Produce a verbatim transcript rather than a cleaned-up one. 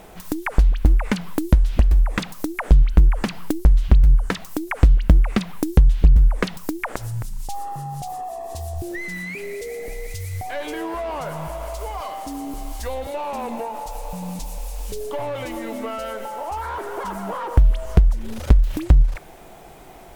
Calling you, man.